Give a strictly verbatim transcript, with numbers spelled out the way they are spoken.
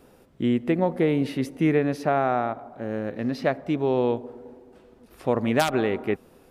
Y tengo que insistir en, esa, eh, en ese activo formidable que